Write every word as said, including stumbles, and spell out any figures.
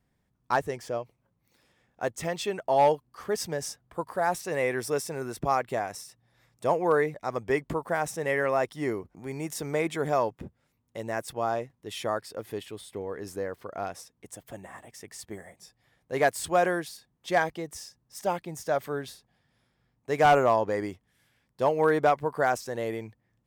I think so. Attention all Christmas procrastinators listening to this podcast. Don't worry, I'm a big procrastinator like you. We need some major help, and that's why the Sharks official store is there for us. It's a Fanatics experience. They got sweaters, jackets, stocking stuffers. They got it all, baby. Don't worry about procrastinating.